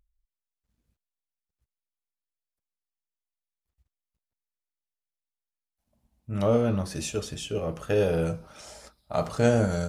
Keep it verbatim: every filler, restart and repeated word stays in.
Ouais, ouais, non, c'est sûr, c'est sûr. Après, euh, après.